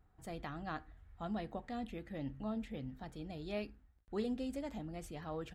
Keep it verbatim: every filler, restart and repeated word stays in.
制打壓，捍衛國家主權、安全、發展利益。回應記者嘅提問嘅時候，